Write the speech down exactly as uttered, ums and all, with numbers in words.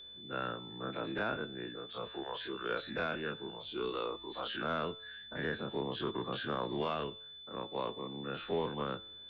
namadame sa formació universitària, formació de professional, aquesta formació professional dual, en el qual quan un es forma